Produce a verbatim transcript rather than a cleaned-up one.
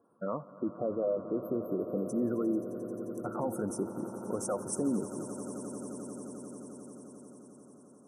You know, because of this issue, and it's usually a confidence issue or a self-esteem issue.